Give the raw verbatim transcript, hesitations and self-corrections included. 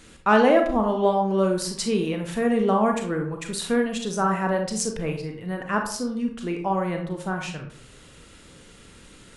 I lay upon a long, low settee in a fairly large room which was furnished as I had anticipated in an absolutely oriental fashion.